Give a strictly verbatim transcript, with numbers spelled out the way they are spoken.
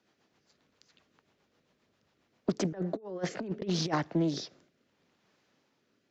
у тебя голос неприятный